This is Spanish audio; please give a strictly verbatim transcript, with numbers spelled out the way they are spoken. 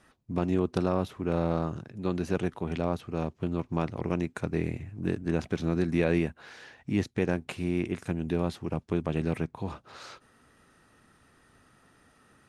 van y botan la basura donde se recoge la basura pues normal, orgánica de, de, de las personas del día a día y esperan que el camión de basura pues vaya y lo recoja.